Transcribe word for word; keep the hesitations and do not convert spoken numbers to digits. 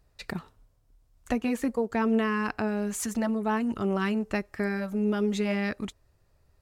Tak jak se koukám na uh, seznamování online, tak uh, vnímám, že